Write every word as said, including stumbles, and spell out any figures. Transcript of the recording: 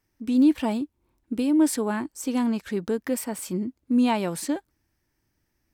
बिनिफ्राय बे मोसौआ सिगांनिख्रुइबो गोसासिन मियायावसो